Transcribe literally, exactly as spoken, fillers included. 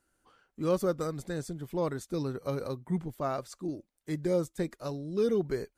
You also have to understand Central Florida is still a, a, a group of five school. It does take a little bit